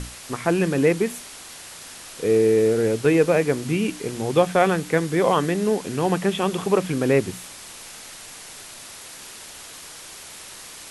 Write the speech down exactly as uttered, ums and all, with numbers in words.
محل ملابس آه، رياضية بقى جنبيه. الموضوع فعلا كان بيقع منه ان هو ما كانش عنده خبرة في الملابس.